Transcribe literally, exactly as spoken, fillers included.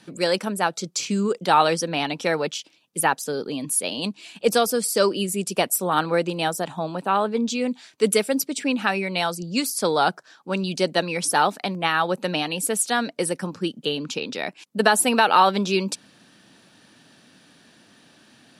It really comes out to two dollars a manicure, which is absolutely insane. It's also so easy to get salon-worthy nails at home with Olive and June. The difference between how your nails used to look when you did them yourself and now with the Mani system is a complete game changer. The best thing about Olive and June